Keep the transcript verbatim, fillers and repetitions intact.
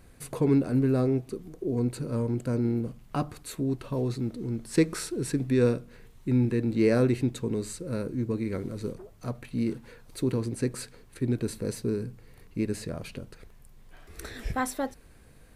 Aufkommen anbelangt. Und ähm, dann ab zweitausendsechs sind wir in den jährlichen Turnus äh, übergegangen. Also ab je, zweitausendsechs findet das Festival jedes Jahr statt. Was war